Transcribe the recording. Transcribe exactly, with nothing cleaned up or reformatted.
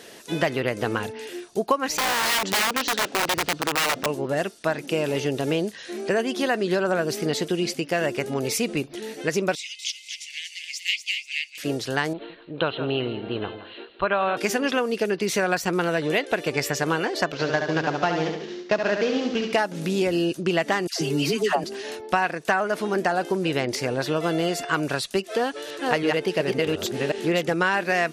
de Lloret de Mar. un coma cinc milions d'euros és la quantitat aprovada pel govern perquè l'Ajuntament la dediqui a la millora de la destinació turística d'aquest municipi. Les inversions fins l'any dos mil dinou. Però aquesta no és l'única notícia de la setmana de Lloret, perquè aquesta setmana s'ha presentat una campanya que pretén implicar vilatans i visitants per tal de fomentar la convivència. L'eslògan és amb respecte a Lloret i Canet de Mar. Lloret de Mar